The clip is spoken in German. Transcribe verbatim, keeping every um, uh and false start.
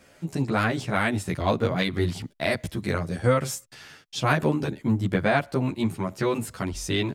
unten gleich rein, ist egal bei welchem App du gerade hörst. Schreib unten in die Bewertungen Informationen, das kann ich sehen,